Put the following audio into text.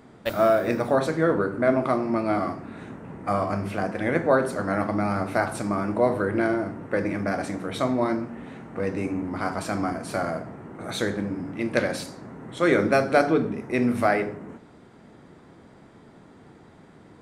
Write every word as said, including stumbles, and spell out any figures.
Uh, in the course of your work, meron kang mga uh, unflattering reports or meron kang mga facts na ma-uncover na pwedeng embarrassing for someone, pwedeng makakasama sa a certain interest. So yun, that, that would invite